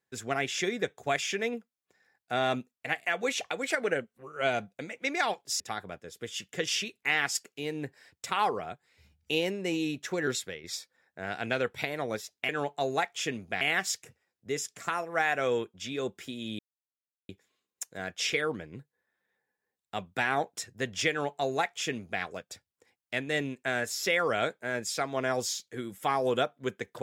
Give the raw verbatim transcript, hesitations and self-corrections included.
is when I show you the questioning, um, and I, I wish I wish I would have, uh, maybe I'll talk about this, but because she, she asked in Tara, in the Twitter space, uh, another panelist, general election ask this Colorado G O P uh, chairman about the general election ballot. And then uh, Sarah, uh, someone else who followed up with the